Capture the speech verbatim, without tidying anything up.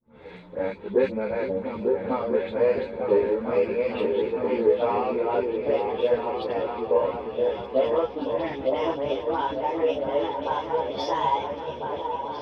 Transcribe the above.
And the business has come to Congress as the remaining issues to be resolved. You'll have to take the circumstances forward. They will keep them to them, they want everything to decide.